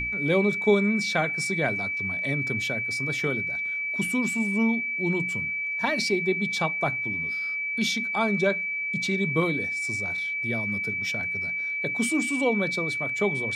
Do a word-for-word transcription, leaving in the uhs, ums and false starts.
Leonard Cohen'in şarkısı geldi aklıma. Anthem şarkısında şöyle der. Kusursuzluğu unutun. Her şeyde bir çatlak bulunur. Işık ancak içeri böyle sızar diye anlatır bu şarkıda. Ya kusursuz olmaya çalışmak çok zor.